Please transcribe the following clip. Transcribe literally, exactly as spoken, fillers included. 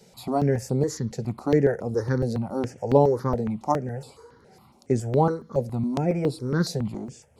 surrender and submission to the Creator of the heavens and earth alone without any partners, is one of the mightiest messengers